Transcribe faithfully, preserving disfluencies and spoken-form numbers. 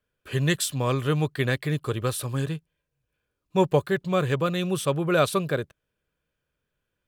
Phoenix ମଲ୍‌ରେ ମୁଁ କିଣାକିଣି କରିବା ସମୟରେ ମୋ ପକେଟମାର୍ ହେବା ନେଇ ମୁଁ ସବୁବେଳେ ଆଶଙ୍କାରେ ଥାଏ।